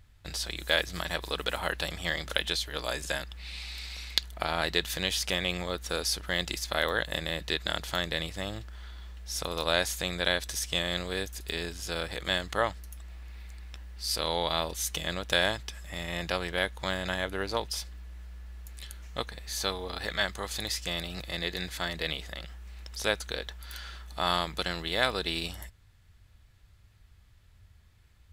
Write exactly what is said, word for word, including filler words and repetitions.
and so you guys might have a little bit of hard time hearing, but I just realized that. Uh, I did finish scanning with uh, Super Anti-Spyware, and it did not find anything. So the last thing that I have to scan with is uh, Hitman Pro. So I'll scan with that, and I'll be back when I have the results. Okay, so uh, Hitman Pro finished scanning, and it didn't find anything. So that's good. Um, but in reality,